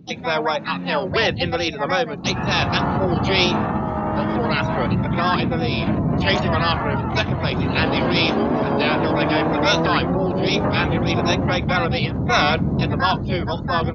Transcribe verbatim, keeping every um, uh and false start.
Takes their way uphill with, in the lead at the moment, eight ten and Paul G. And Sean Astrid, the car in the lead, chasing on after him. In second place is Andy Reid, and downhill they go for the first time. Paul G, Andy Reid, and then Craig Bellamy in third in the Mark two Volkswagen.